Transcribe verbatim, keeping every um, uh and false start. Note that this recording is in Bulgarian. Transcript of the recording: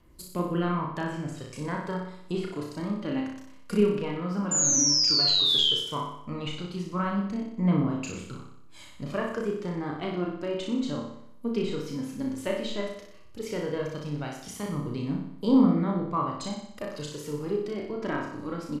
по-голяма от тази на светлината и изкуствен интелект. Криогенно замръзване на човешко същество. Нищо от изброените не му е чуждо. В разказите на Едуард Пейдж Мичел, отишъл си на седемдесет и шест през хиляда деветстотин двадесет и седма година, има много повече, както ще се уверите от разговора с